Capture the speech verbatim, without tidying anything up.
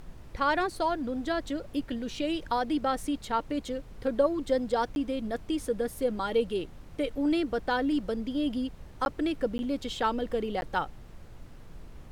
ठारां सौ नुंजा च इक लुशेई आदिबासी छापे च थडोऊ जनजाति दे नत्ती सदस्य मारे गे ते उ'नें बताली बंदियें गी अपने कबीले च शामल करी लैता।